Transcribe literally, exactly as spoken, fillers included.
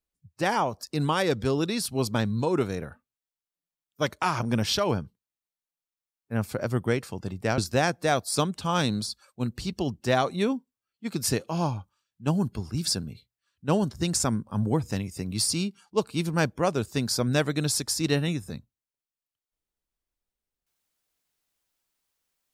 doubt in my abilities was my motivator. Like, ah, I'm going to show him. And I'm forever grateful that he doubts. That doubt, sometimes when people doubt you, you can say, oh, no one believes in me. No one thinks I'm I'm worth anything. You see, look, even my brother thinks I'm never going to succeed at anything.